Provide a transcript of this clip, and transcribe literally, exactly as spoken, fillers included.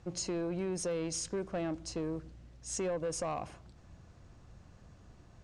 to use a screw clamp to seal this off.